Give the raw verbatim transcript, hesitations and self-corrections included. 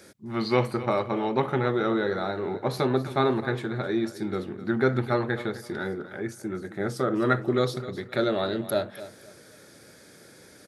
بالظبط. ف- فالموضوع كان غبي قوي يا جدعان، واصلا الماده فعلا ما كانش لها اي ستين لازمه، دي بجد فعلا ما كانش لها ستين اي ستين لازمه. كان اصلا ان انا كل اصلا كان بيتكلم عن انت